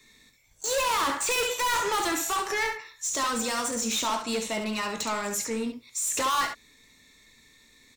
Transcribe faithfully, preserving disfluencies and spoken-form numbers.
Yeah, take that, motherfucker! Styles yells as he shot the offending avatar on screen. Scott